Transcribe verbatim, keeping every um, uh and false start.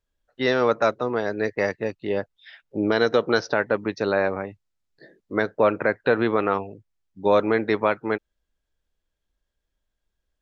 ये मैं बताता हूँ मैंने क्या क्या किया। मैंने तो अपना स्टार्टअप भी चलाया भाई। मैं कॉन्ट्रैक्टर भी बना हूँ, गवर्नमेंट डिपार्टमेंट।